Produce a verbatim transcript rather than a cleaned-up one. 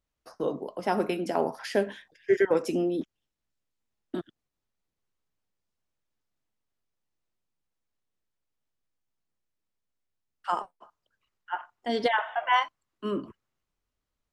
喝过，我下回给你讲我生吃这种经历。嗯好，那就这样，拜拜。嗯。